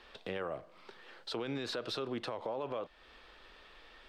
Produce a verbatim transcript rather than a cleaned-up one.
era. So in this episode, we talk all about